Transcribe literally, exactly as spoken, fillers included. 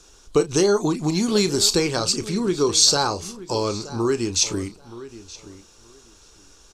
But there, when you leave the State House, if you were to go south on Meridian Street,